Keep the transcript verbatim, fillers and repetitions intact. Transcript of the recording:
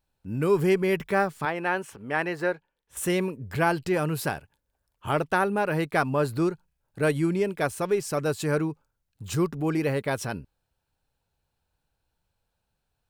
नोभेमेडका finance manager same ग्नाल्टेअनुसार हडतालमा रहेका मजदुर र युनियनका सबै सदस्यहरू झुट बोलिरहेका छन्।